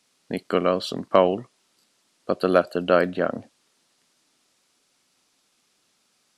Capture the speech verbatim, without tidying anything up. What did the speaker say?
Nicholas and Paul, but the latter died young.